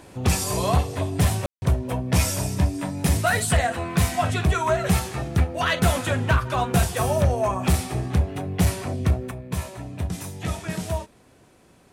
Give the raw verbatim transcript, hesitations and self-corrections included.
They said, what you doing? Why don't you knock on the door?